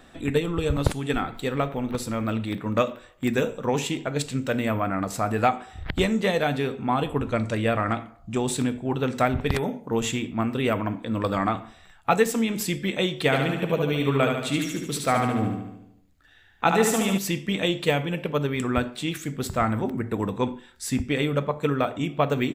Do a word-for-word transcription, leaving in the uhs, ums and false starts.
ഇടയുള്ളൂ എന്ന സൂചന കേരള കോൺഗ്രസിന് നൽകിയിട്ടുണ്ട്. ഇത് റോഷി അഗസ്റ്റിൻ തന്നെയാവാനാണ് സാധ്യത. എൻ ജയരാജ് മാറിക്കൊടുക്കാൻ തയ്യാറാണ്. ജോസിന് കൂടുതൽ താൽപര്യവും റോഷി മന്ത്രിയാവണം എന്നുള്ളതാണ്. അതേസമയം C P I cabinet പദവിയിലുള്ള chief whip സ്ഥാനവും അതേസമയം C P I cabinet പദവിയിലുള്ള chief whip സ്ഥാനവും വിട്ടുകൊടുക്കും. സി പി ഐയുടെ പക്കലുള്ള ഈ പദവി